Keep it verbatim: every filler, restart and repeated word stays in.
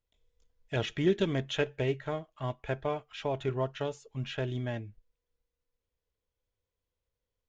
Er spielte mit Chet Baker, Art Pepper, Shorty Rogers und Shelly Manne.